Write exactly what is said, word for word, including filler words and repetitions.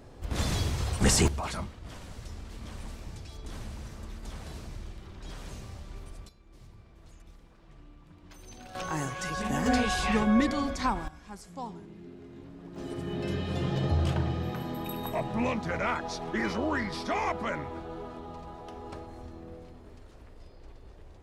Missing bottom. I'll take that. Your middle tower has fallen. A blunted axe is resharpened!